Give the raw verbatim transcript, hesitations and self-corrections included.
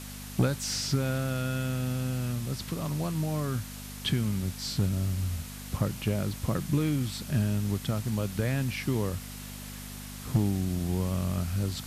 Let's uh, let's put on one more tune that's uh, part jazz, part blues, and we're talking about Dan Shure, who uh, has